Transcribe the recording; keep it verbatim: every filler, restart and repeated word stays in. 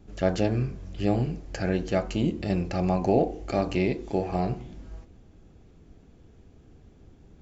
Jajangmyeon Teriyaki and Tamago Kake Gohan